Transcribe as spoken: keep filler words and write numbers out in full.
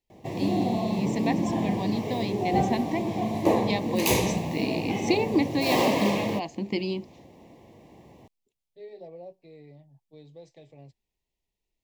y se me hace súper bonito e interesante. Ya pues, este, sí, me estoy acostumbrando bastante bien. Sí, la verdad que, pues ves que el francés